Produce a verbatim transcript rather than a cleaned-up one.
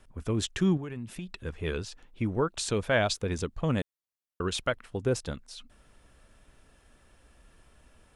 With those two wooden feet of his, he worked so fast that his opponent at a respectful distance.